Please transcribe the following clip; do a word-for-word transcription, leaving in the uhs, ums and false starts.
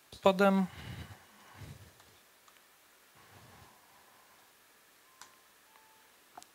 spodem.